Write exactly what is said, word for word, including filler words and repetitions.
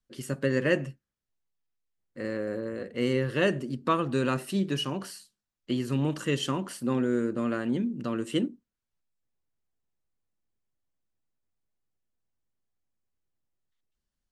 qui s'appelle Red. Euh, et Red, il parle de la fille de Shanks. Et ils ont montré Shanks dans le, dans l'anime, dans le film.